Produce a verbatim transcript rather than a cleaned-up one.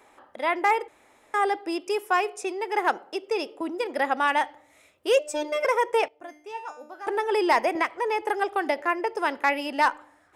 രണ്ടായിരത്തി നാല് P T five ചിഹ്നഗ്രഹം ഇത്തിരി കുഞ്ഞൻ ഗ്രഹമാണ്. ഈ ചിഹ്നഗ്രഹത്തെ പ്രത്യേക ഉപകരണങ്ങളില്ലാതെ നഗ്നനേത്രങ്ങൾ കൊണ്ട് കണ്ടെത്തുവാൻ കഴിയില്ല.